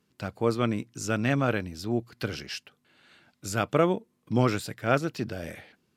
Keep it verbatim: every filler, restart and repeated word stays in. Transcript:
takozvani zanemareni zvuk tržištu. Zapravo, može se kazati da je